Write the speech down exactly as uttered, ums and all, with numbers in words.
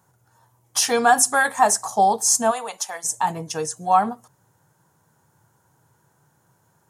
Trumansburg has cold, snowy winters and enjoys warm,